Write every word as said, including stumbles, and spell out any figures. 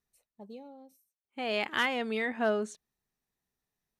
Adiós. Hey, I am your host,